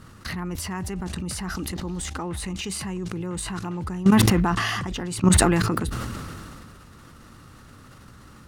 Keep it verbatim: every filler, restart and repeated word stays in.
ათხრამეტ საათზე ბათუმის სახელმწიფო მუსიკალურ ცენტრში საიუბილეო საღამო გაიმართება. აჭარის მოსწავლე ახალგაზრდა